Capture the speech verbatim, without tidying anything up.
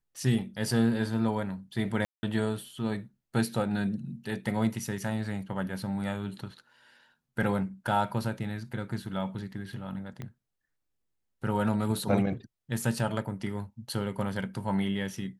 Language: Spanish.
Sí, eso, es- eso es lo bueno. Sí, por ejemplo, yo soy, pues to- no- te- tengo veintiséis años y mis papás ya son muy adultos. Pero bueno, cada cosa tiene, creo que su lado positivo y su lado negativo. Pero bueno, me gustó mucho Totalmente. esta charla contigo sobre conocer tu familia,